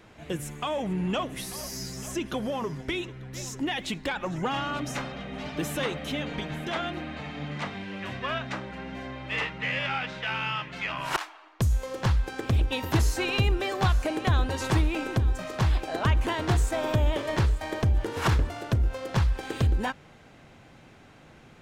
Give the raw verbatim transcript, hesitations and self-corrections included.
It's oh no, Seeker wanna beat, Snatcher got the rhymes. They say it can't be done. You know what? They are champions. If you see me walking down the street, like I said.